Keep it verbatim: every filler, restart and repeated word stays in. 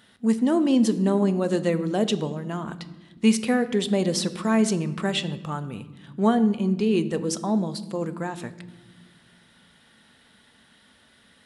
With no means of knowing whether they were legible or not, these characters made a surprising impression upon me, one, indeed, that was almost photographic.